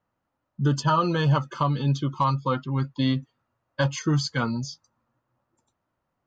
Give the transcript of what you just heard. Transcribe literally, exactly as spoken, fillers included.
The town may have come into conflict with the Etruscans.